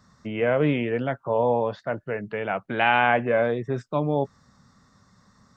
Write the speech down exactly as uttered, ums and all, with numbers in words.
Y a vivir en la costa, al frente de la playa, eso es como